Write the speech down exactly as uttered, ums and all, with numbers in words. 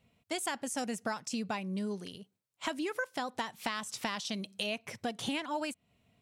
This episode is brought to you by Nuuly. Have you ever felt that fast fashion ick, but can't always